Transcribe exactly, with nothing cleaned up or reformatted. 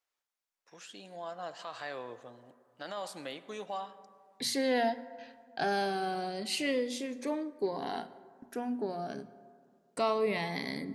不是樱花，那它还有分？难道是玫瑰花？是，呃，是是中国中国高原